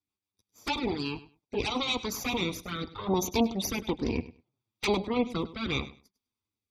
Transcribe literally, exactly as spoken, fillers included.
Suddenly, the elbow at the center swelled almost imperceptibly, and the boy felt better.